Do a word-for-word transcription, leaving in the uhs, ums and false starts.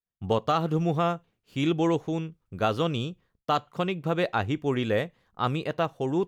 বতাহ-ধুমুহা, শিল-বৰষুণ, গাজনি তাৎক্ষণিকভাৱে আহি পৰিলে আমি এটা সৰু